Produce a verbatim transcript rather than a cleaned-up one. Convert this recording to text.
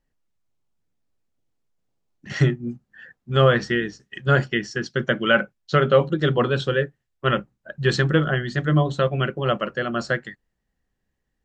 No, es, es, no, es que es espectacular. Sobre todo porque el borde suele, bueno, yo siempre, a mí siempre me ha gustado comer como la parte de la masa que